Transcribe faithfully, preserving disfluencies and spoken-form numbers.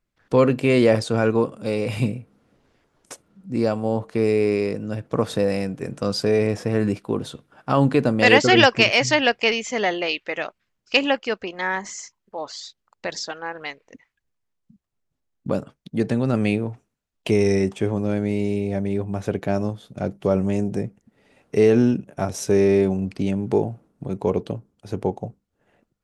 porque ya eso es algo, eh, digamos que no es procedente. Entonces ese es el discurso. Aunque también hay Pero eso otro es lo discurso. que, eso es lo que dice la ley, pero ¿qué es lo que opinás vos personalmente? Bueno, yo tengo un amigo que de hecho es uno de mis amigos más cercanos actualmente. Él hace un tiempo muy corto, hace poco,